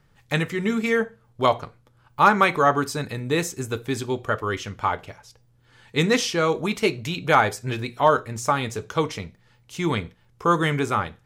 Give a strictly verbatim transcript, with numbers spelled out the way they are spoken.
And if you're new here, welcome. I'm Mike Robertson, and this is the Physical Preparation Podcast. In this show, we take deep dives into the art and science of coaching, cueing, program design,